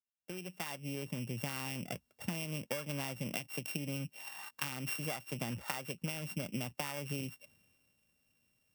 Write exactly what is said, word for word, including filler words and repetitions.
three to five years in design, uh, planning, organizing, executing. Um, she's also done project management, methodologies,